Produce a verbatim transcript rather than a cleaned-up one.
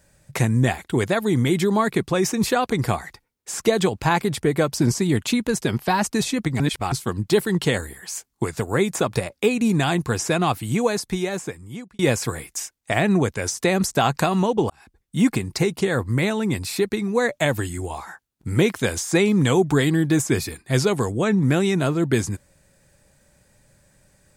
Connect with every major marketplace and shopping cart. Schedule package pickups and see your cheapest and fastest shipping options from different carriers, with rates up to eighty-nine percent off U S P S and U P S rates. And with the Stamps dot com mobile app, you can take care of mailing and shipping wherever you are. Make the same no-brainer decision as over one million other businesses.